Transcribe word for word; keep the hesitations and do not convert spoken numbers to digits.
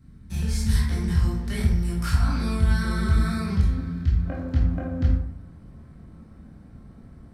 And hoping you'll come around.